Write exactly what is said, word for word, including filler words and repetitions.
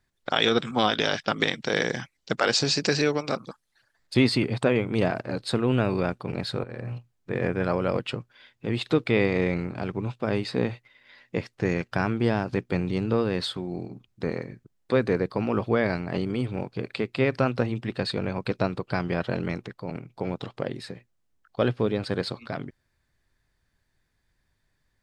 Hay otras modalidades también. ¿Te, te parece si te sigo contando? Sí, sí, está bien. Mira, eh, solo una duda con eso de, de, de la bola ocho. He visto que en algunos países este, cambia dependiendo de su, de, pues, de, de cómo lo juegan ahí mismo. ¿Qué, qué, qué tantas implicaciones o qué tanto cambia realmente con, con otros países? ¿Cuáles podrían ser esos cambios?